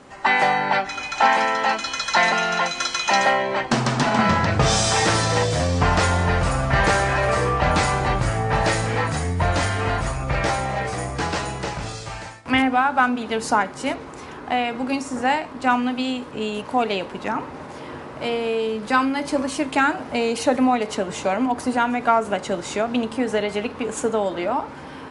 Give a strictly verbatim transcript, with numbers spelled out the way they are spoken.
Merhaba, ben Bildir Saatçi. Bugün size camlı bir kolye yapacağım. Camla çalışırken şalimo ile çalışıyorum. Oksijen ve gazla çalışıyor. bin iki yüz derecelik bir ısıda oluyor.